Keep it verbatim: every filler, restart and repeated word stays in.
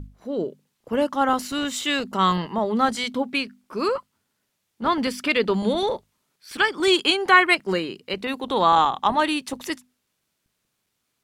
ほう、これから数週間、まあ、同じトピックなんですけれども、slightly indirectly えということはあまり直接